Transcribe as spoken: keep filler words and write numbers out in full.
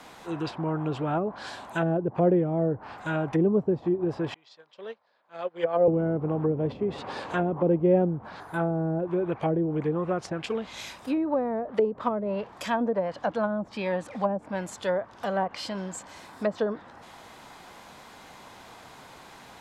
this morning as well. Uh, the party are uh, dealing with this, this issue centrally. Uh, we are aware of a number of issues, uh, but again, uh, the, the party will be dealing with that centrally. You were the party candidate at last year's Westminster elections, Mister